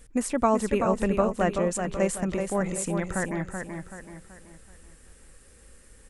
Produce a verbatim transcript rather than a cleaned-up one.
Mister Balderby opened both ledgers and placed them before his senior partner.